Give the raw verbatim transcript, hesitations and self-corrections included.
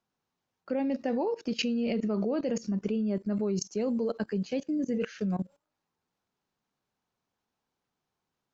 Кроме того, в течение этого года рассмотрение одного из дел было окончательно завершено.